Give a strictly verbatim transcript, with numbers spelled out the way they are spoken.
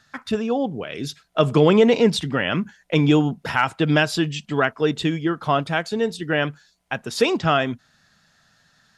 to the old ways of going into Instagram, and you'll have to message directly to your contacts in Instagram. At the same time,